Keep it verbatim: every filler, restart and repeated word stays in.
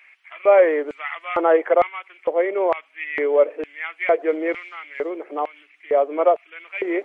حبايب زعبان أي كرامات تغينوا عبدي ورحي ميازيا جميرنا نيرون إحنا ونسكي أزمرات لنغيه